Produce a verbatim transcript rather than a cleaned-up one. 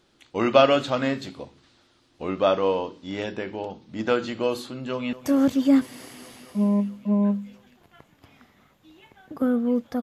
올바로 전해지고 올바로 이해되고 믿어지고 순종이 Dorian. Gue buta